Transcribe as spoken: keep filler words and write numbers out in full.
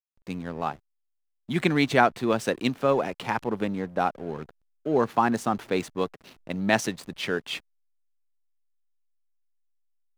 in your life. You can reach out to us at info at capital vineyard dot org or find us on Facebook and message the church